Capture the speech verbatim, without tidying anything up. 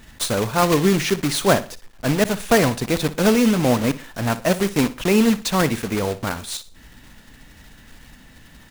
So how a room should be swept, and never fail to get up early in the morning and have everything clean and tidy for the old mouse.